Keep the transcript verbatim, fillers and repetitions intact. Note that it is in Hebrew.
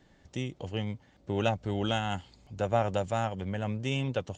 עוברים פעולה פעולה, דבר דבר, ומלמדים את התוכנית.